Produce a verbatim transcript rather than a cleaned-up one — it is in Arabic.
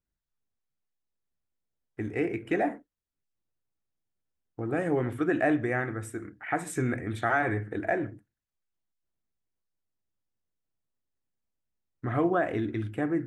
الايه، الكلى؟ والله هو المفروض القلب يعني، بس حاسس ان مش عارف القلب. ما هو ال- الكبد